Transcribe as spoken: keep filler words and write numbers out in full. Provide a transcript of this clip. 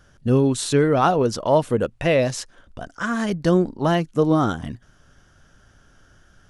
No, sir, I was offered a pass, but I don't like the line.